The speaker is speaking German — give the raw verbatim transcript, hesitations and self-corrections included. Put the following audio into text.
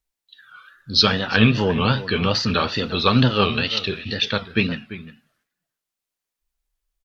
Seine Einwohner genossen dafür besondere Rechte in der Stadt Bingen.